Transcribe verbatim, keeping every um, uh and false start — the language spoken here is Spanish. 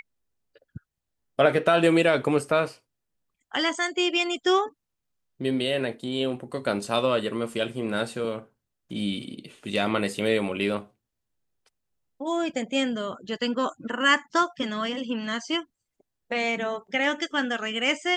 Hola, ¿qué tal, Dios? Mira, ¿cómo estás? Hola Santi, ¿bien y tú? Bien, bien, aquí un poco cansado. Ayer me fui al gimnasio y pues ya amanecí medio molido. Uy, te entiendo. Yo tengo rato que no voy al gimnasio, pero creo que cuando regrese